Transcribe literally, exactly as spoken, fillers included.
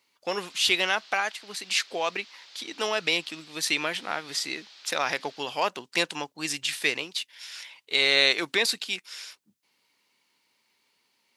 Quando chega na prática, você descobre que não é bem aquilo que você imaginava. Você, sei lá, recalcula a rota ou tenta uma coisa diferente. É, eu penso que